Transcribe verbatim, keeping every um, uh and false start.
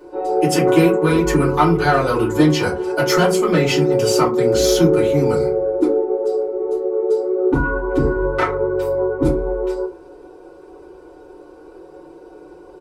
It's a gateway to an unparalleled adventure, a transformation into something superhuman.